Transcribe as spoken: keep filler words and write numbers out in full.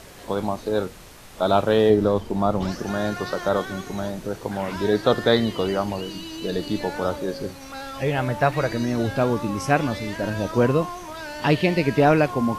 podemos hacer tal arreglo, sumar un instrumento, sacar otro instrumento. Es como el director técnico, digamos, del, del equipo, por así decirlo. Hay una metáfora que a mí me gustaba utilizar, no sé si estarás de acuerdo. Hay gente que te habla como